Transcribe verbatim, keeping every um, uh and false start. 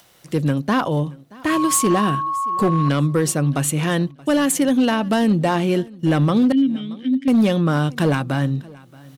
ng tao, talo sila. Kung numbers ang basehan, wala silang laban dahil lamang na lamang ang kanyang mga kalaban.